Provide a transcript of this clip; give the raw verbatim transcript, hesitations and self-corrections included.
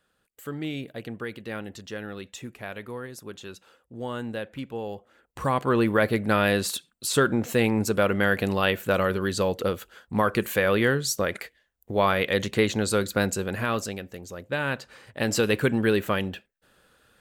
For me, I can break it down into generally two categories, which is one, that people properly recognized certain things about American life that are the result of market failures, like why education is so expensive and housing and things like that. And so they couldn't really find